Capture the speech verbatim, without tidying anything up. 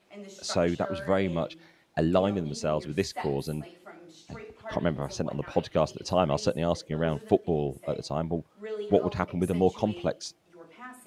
So that was very much aligning themselves with this cause. And I can't remember if I said it on the podcast at the time. I was certainly asking around football at the time, well, what would happen with a more complex